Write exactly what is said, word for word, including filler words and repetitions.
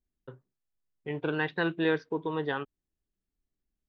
international players को तो मैं जानता